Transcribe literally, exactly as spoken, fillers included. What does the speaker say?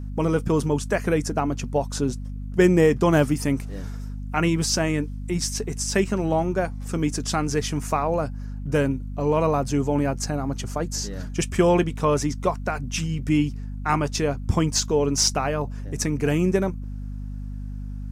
one of Liverpool's most decorated amateur boxers, been there, done everything. Yeah. And he was saying, it's, it's taken longer for me to transition Fowler than a lot of lads who've only had ten amateur fights. Yeah. Just purely because he's got that G B amateur point scoring style. Yeah. It's ingrained in him.